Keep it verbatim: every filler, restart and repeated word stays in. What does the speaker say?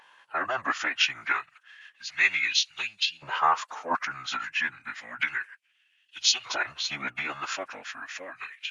I remember fetching down as many as nineteen half-quarterns of gin before dinner, and sometimes he would be on the fuddle for a fortnight.